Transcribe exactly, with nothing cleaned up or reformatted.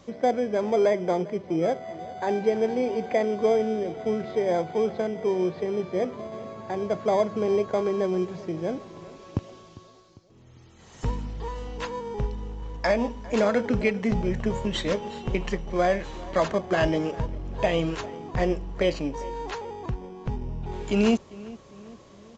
Sir resemble like donkey's ear, and generally it can grow in full uh, full sun to semi-shade, and the flowers mainly come in the winter season. And in order to get this beautiful shape, it requires proper planning, time and patience. In